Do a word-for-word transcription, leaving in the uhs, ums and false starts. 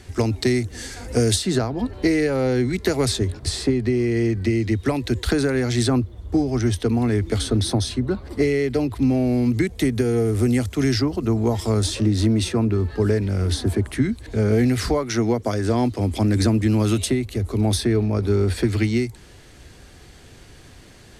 Planté euh, six arbres et euh, huit herbacées. C'est des, des, des plantes très allergisantes pour justement les personnes sensibles. Et donc mon but est de venir tous les jours, de voir euh, si les émissions de pollen euh, s'effectuent. Euh, une fois que je vois par exemple, on prend l'exemple du noisetier qui a commencé au mois de février,